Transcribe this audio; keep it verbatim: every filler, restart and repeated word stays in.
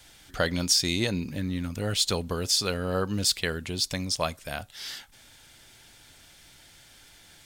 pregnancy, and, and, you know, there are stillbirths, there are miscarriages, things like that.